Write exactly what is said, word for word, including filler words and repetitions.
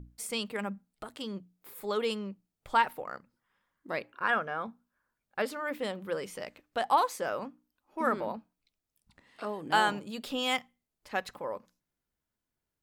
sink. You're on a fucking floating platform. Right. I don't know. I just remember feeling really sick. But also, horrible. Mm. Oh, no. Um, you can't touch coral.